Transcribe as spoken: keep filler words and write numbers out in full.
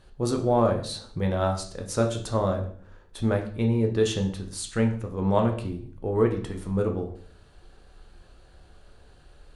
Was it wise, men asked, at such a time, to make any addition to the strength of a monarchy already too formidable?